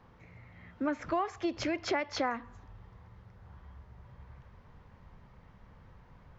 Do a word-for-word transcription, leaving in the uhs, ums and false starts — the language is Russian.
московский чу ча ча